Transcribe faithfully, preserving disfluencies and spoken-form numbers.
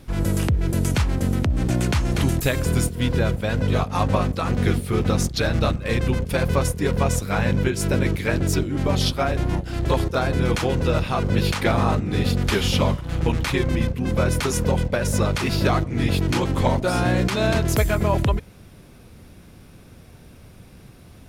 Textest wie der Wendler, aber danke für das Gendern. Ey, du pfefferst dir was rein, willst deine Grenze überschreiten, doch deine Runde hat mich gar nicht geschockt. Und Kimi, du weißt es doch besser, ich jag nicht nur Cox. Deine Zweckheime auf